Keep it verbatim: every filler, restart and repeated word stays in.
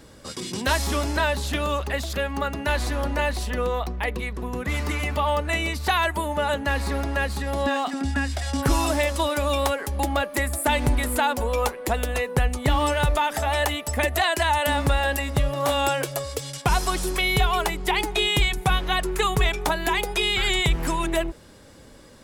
نشو نشو عشق من نشو نشو اگه بوری دیوانه شهر بو من نشو نشو کوه غرور بومت سنگ صبور کل دنیا را بخری کجدر من جور بابوش میار جنگی فقط تو می پلنگی کودت